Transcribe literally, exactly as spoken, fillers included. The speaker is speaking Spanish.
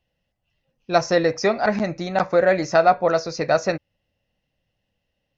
La selección argentina fue realizada por la Sociedad Central.